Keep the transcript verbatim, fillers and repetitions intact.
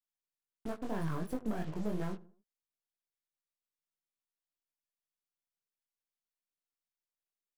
nó có đòi hỏi sức bền của mình không?